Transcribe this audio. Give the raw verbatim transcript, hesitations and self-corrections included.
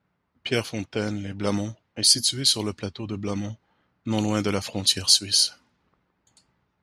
Pierrefontaine-lès-Blamont est située sur le plateau de Blamont, non loin de la frontière suisse.